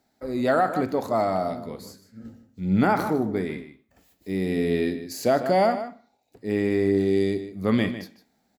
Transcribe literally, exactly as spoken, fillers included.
ירק לתוך הכוס. נחו בסקה ומת.